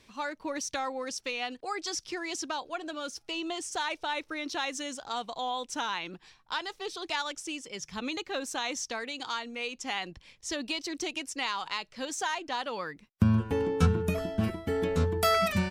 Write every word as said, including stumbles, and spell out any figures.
hardcore Star Wars fan, or just curious about one of the most famous sci-fi franchises of all time. Unofficial Galaxies is coming to Kosai starting on May tenth, so get your tickets now at kosai dot org.